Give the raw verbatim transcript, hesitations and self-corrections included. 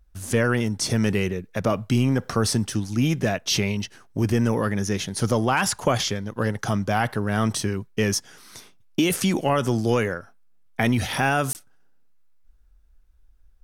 very intimidated about being the person to lead that change within the organization. So the last question that we're going to come back around to is, if you are the lawyer and you have